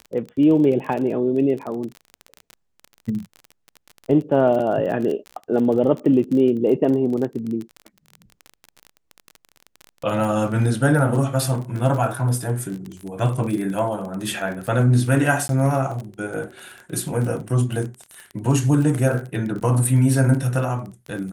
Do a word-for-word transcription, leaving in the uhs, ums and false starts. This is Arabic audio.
في يوم يلحقني او يومين يلحقوني. انت يعني لما جربت الاتنين لقيت انهي مناسب ليك؟ انا بالنسبه لي انا بروح مثلا من اربع لخمس ايام في الاسبوع، ده الطبيعي اللي هو انا ما عنديش حاجه. فانا بالنسبه لي احسن ان انا العب آه، اسمه ايه ده، برو سبليت، بوش بول ليج. اللي برضه في ميزه ان انت هتلعب